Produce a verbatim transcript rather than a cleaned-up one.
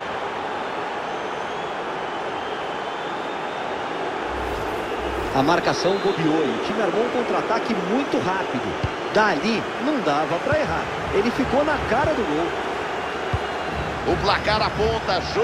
A marcação bobeou e o time armou um contra-ataque muito rápido. Dali não dava para errar. Ele ficou na cara do gol. O placar aponta.